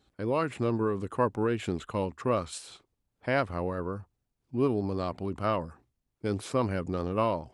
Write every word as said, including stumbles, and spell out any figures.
A large number of the corporations called trusts have, however, little monopoly power, and some have none at all.